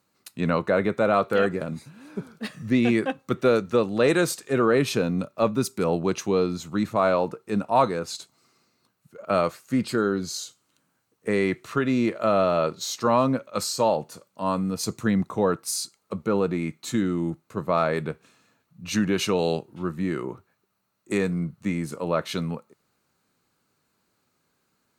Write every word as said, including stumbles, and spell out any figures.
You know, got to get that out there yep. again. The but the the latest iteration of this bill, which was refiled in August, uh, features a pretty uh, strong assault on the Supreme Court's ability to provide judicial review in these election